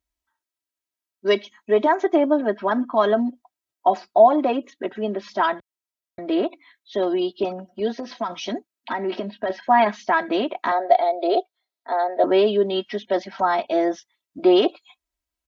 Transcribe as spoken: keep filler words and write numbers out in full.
which returns a table with one column of all dates between the start date. So we can use this function and we can specify a start date and the end date. And the way you need to specify is date